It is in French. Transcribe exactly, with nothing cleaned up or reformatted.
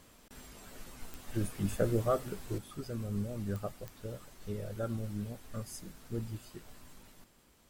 Je suis favorable au sous-amendement du rapporteur et à l'amendement ainsi modifié.